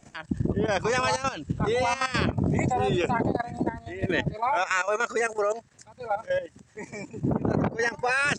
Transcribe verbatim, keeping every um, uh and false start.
Iya, goyang Mas Yaman. Iya. Ini. Ah, emang goyang burung. Goyang pas.